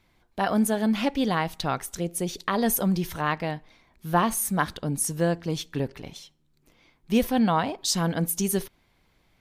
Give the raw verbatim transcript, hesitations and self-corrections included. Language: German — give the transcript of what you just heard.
Bei unseren Happy Life Talks dreht sich alles um die Frage, was macht uns wirklich glücklich? Wir von Neu schauen uns diese